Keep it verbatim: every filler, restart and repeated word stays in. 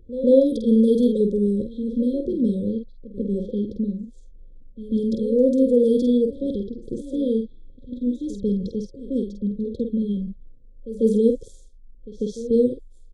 Lord and Lady Loughborough have now been married above eight months, and I will do the lady the credit to say that her husband is quite an altered man. His looks, his spirits,